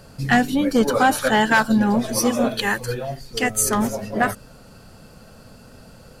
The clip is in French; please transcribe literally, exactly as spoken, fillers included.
Avenue des trois Frères Arnaud, zéro quatre, quatre cents Barthes